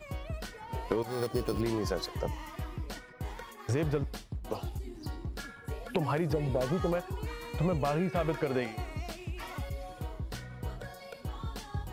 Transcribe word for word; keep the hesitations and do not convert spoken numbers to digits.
रोज रोज अपनी तकलीफ नहीं सह सकता। ज़ेब जल्द, तुम्हारी जल्दबाजी तुम्हें तुम्हें बागी साबित कर देगी।